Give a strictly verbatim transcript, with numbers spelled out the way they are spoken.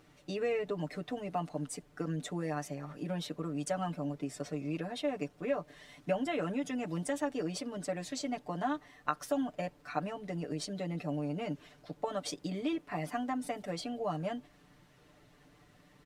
이외에도 뭐 교통위반 범칙금 조회하세요. 이런 식으로 위장한 경우도 있어서 유의를 하셔야겠고요. 명절 연휴 중에 문자 사기 의심 문자를 수신했거나 악성 앱 감염 등이 의심되는 경우에는 국번 없이 일일팔 상담센터에 신고하면